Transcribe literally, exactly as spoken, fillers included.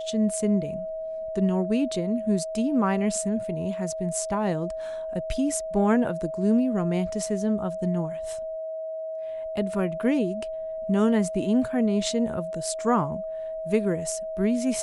Christian Sinding, the Norwegian whose D minor symphony has been styled a piece born of the gloomy romanticism of the North. Edvard Grieg, known as the incarnation of the strong, vigorous, breezy